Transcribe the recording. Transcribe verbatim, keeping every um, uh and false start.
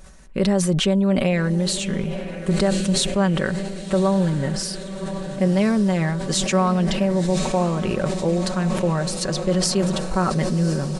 It has the genuine air and mystery, the depth and splendor, the loneliness, and there and there, the strong, untamable quality of old-time forests as Bittacy of the department knew them.